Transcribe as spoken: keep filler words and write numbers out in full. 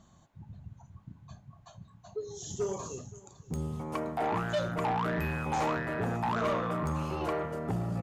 Sorted.